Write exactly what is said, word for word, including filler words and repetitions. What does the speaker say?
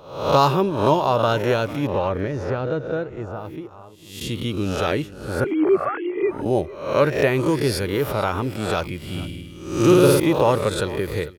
ताहम नौ आबादियाती दौर में ज़्यादातर इज़ाफ़ी आबादी की गुंजाइश ज़मीनी पाइपों और टैंकों के ज़रिए फ़राहम की जाती थी, जो दस्ती तौर पर चलते थे।